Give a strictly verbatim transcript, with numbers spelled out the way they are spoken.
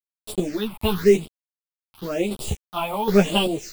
So with the plate, I overhang